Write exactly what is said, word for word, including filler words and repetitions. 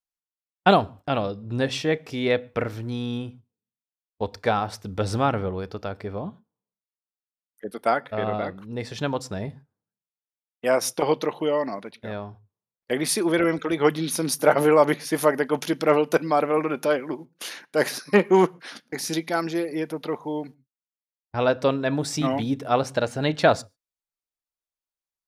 Ano, ano, dnešek je první podcast bez Marvelu, je to tak, Ivo? Je to tak, je to tak. Uh, nejseš nemocnej? Já z toho trochu jo, no, teďka. Jo. Jak když si uvědomím, kolik hodin jsem strávil, abych si fakt jako připravil ten Marvel do detailu, tak si, tak si říkám, že je to trochu... Hele, to nemusí no. být, ale ztracený čas.